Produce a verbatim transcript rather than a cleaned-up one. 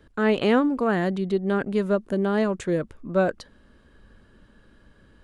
I am glad you did not give up the Nile trip, but